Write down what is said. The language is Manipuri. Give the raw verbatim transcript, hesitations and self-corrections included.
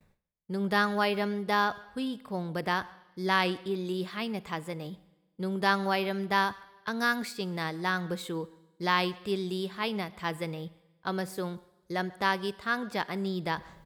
ꯅꯨꯡꯗꯥꯡꯋꯥꯏꯔꯝꯗ ꯍꯨꯏ ꯈꯣꯡꯕꯗ ꯂꯥꯏ ꯏꯜꯂꯤ ꯍꯥꯏꯅ ꯊꯥꯖꯅꯩ, ꯅꯨꯡꯗꯥꯡꯋꯥꯏꯔꯝꯗ ꯑꯉꯥꯡꯁꯤꯡꯅ ꯂꯥꯡꯕꯁꯨ ꯂꯥꯏ ꯇꯤꯜꯂꯤ ꯍꯥꯏꯅ ꯊꯥꯖꯅꯩ ꯑꯃꯁꯨꯡ ꯂꯝꯇꯥꯒꯤ ꯊꯥꯡꯖ ꯑꯅꯤꯗ